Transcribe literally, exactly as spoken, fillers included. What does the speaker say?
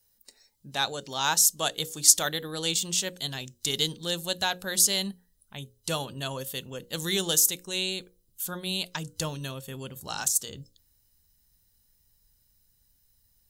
that would last. But if we started a relationship and I didn't live with that person, I don't know if it would. Realistically, for me, I don't know if it would have lasted.